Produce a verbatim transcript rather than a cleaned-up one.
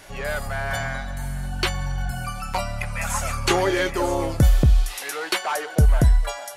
Yeah, man. Doe je doen. Je leuk taai voor mij.